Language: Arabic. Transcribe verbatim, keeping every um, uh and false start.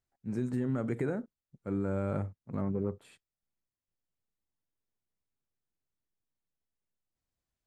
نزلت جيم قبل كده ولا ولا ما جربتش؟